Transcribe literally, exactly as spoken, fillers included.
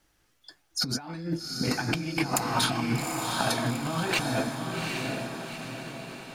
Zusammen mit Angelika Bartram als jüngere Kinder.